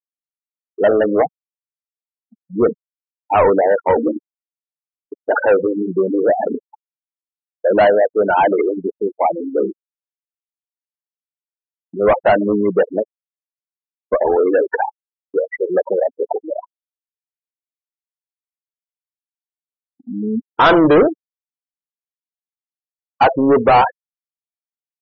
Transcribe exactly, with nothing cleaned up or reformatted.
lan lañ wax yéen haa'ulaa'i qawmun ittakhadhuu min duunihi aalihatan laa ya'tuuna alayhim bi sultaanin bayyin ñu waxtaan ni ñuy def nag fa awwaw ilal kahfi yaghfir lakum rabbukum ànd ak ñu baax